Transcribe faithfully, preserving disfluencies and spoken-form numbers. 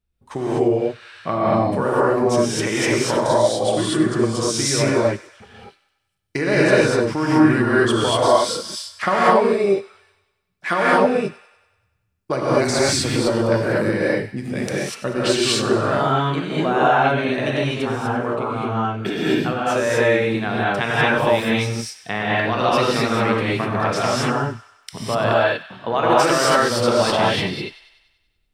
cool um, for everyone to see across the sweet greens and see like it is a pretty rigorous process. How many, how many like recipes are there every day? You think? Are they just screwed around? Um, in lab, I mean, at any given time we're working on, I would say, you know, ten or twelve things, and one of those things are made from the customer. But a lot of it starts with supply chain.